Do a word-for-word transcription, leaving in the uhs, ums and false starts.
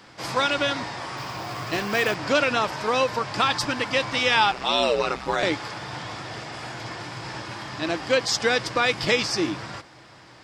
In front of him and made a good enough throw for Kotchman to get the out. Oh, what a break. And a good stretch by Casey.